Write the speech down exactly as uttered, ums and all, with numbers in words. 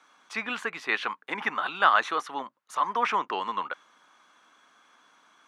ചികിത്സയ്ക്ക് ശേഷം എനിക്ക് നല്ല ആശ്വാസവും സന്തോഷവും തോന്നുന്നുണ്ട്.